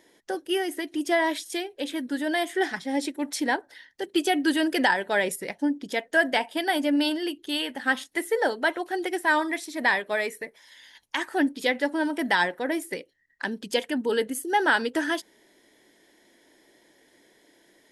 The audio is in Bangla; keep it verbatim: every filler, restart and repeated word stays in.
তো কি হয়েছে, টিচার আসছে, এসে দুজনে আসলে হাসাহাসি করছিলাম। তো টিচার দুজনকে দাঁড় করাইছে। এখন টিচার তো আর দেখে নাই যে মেইনলি কে হাসতেছিল, বাট ওখান থেকে সাউন্ড আসছে, সে দাঁড় করাইছে। এখন টিচার যখন আমাকে দাঁড় করাইছে, আমি টিচারকে বলে দিছি, ম্যাম আমি তো হাস